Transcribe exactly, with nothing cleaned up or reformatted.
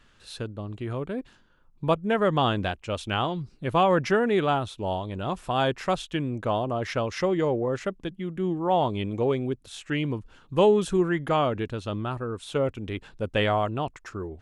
said Don Quixote. "But never mind that just now. If our journey lasts long enough, I trust in God I shall show your worship that you do wrong in going with the stream of those who regard it as a matter of certainty that they are not true.